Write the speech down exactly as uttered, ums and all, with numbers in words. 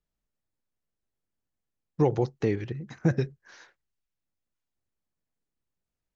Robot devri.